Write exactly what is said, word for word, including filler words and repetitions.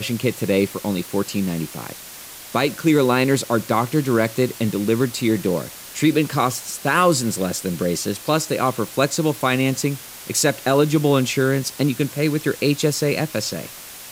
kit today for only fourteen ninety-five. Bite Clear aligners are doctor-directed and delivered to your door. Treatment costs thousands less than braces, plus they offer flexible financing, accept eligible insurance, and you can pay with your H S A F S A.